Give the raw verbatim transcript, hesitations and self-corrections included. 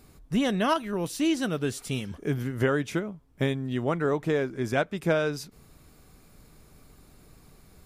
the inaugural season of this team. Very true. And you wonder, okay, is that because